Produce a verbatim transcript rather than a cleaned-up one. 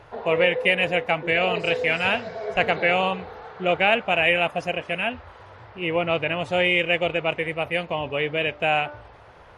por ver quién es el campeón regional, o sea, campeón local para ir a la fase regional. Y bueno, tenemos hoy récord de participación, como podéis ver está